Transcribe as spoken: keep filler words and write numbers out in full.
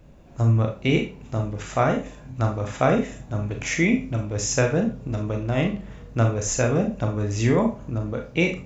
number eight, number five, number five, number three, number seven, number nine, number seven, number zero, number eight,